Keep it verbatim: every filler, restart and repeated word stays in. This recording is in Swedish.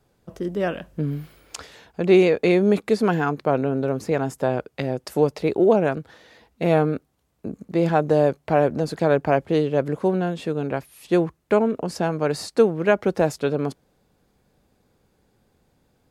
tidigare. Mm. Det är mycket som har hänt bara under de senaste eh, två, tre åren. Eh, vi hade para, den så kallade paraplyrevolutionen tjugohundrafjorton och sen var det stora protester och demonstrationer